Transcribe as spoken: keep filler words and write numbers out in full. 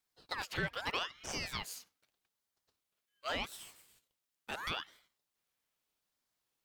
He was talking about Jesus. Yes?